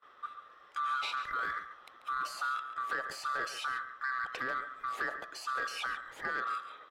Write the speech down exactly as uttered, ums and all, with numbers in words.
Flip station. Flip station.